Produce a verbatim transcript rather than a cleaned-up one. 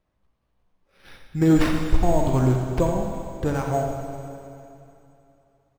mais aussi prendre le temps de la rencontre.